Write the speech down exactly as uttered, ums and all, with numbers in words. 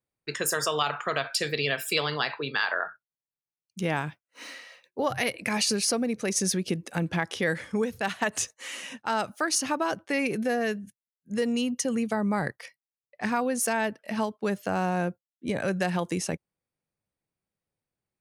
because there's a lot of productivity and a feeling like we matter. Yeah. Well, I, gosh, there's so many places we could unpack here with that. Uh, first, how about the the the need to leave our mark? How does that help with uh, you know, the healthy psych?